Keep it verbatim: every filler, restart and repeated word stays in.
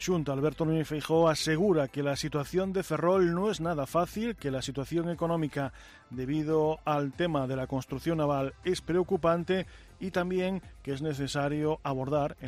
Xunta, Alberto Núñez Feijóo asegura que la situación de Ferrol no es nada fácil, que la situación económica debido al tema de la construcción naval es preocupante y también que es necesario abordar